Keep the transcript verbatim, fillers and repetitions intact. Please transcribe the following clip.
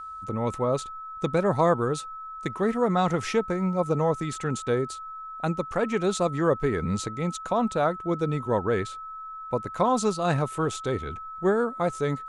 the Northwest, the better harbors, the greater amount of shipping of the northeastern states, and the prejudice of Europeans against contact with the Negro race. But the causes I have first stated were, I think,